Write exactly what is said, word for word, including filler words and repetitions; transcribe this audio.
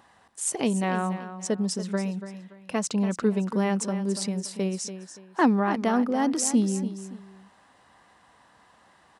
"Say now," said Missus Vrain, casting an approving glance on Lucien's face, "I'm right down glad to see you."